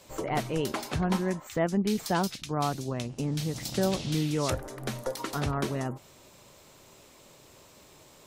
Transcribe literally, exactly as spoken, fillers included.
at eight seventy South Broadway in Hicksville, New York, on our web.